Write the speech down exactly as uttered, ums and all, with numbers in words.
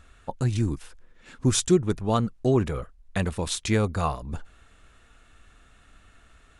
a youth, who stood with one older and of austere garb.